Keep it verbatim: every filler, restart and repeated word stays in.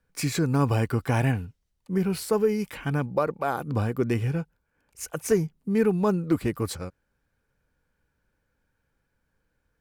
चिसो नभएको कारण मेरो सबै खाना बर्बाद भएको देखेर साँच्चै मेरो मन दुखेको छ।